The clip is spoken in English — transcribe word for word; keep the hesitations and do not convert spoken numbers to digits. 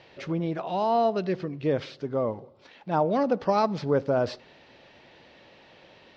We need all the different gifts to go. Now, one of the problems with us